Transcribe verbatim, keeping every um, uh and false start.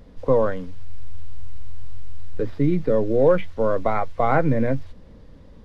chlorine. The seeds are washed for about five minutes